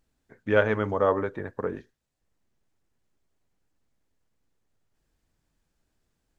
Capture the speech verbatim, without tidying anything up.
viaje memorable tienes por allí?